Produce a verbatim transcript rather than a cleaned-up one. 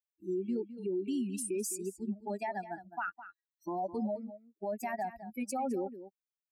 以有有利于学习不同国家的文化和不同国家的同学交流。